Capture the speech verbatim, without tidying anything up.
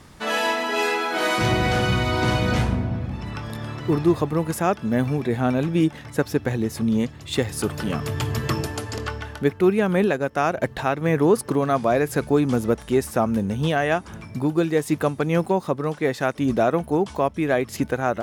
उर्दू खबरों के साथ मैं हूं रेहान अलवी। सबसे पहले सुनिए शह सुर्खियां। विक्टोरिया में लगातार अठारहवें रोज कोरोना वायरस का कोई मज़बूत केस सामने नहीं आया। गूगल जैसी कंपनियों को खबरों के अशाती इदारों को कॉपीराइट्स की तरह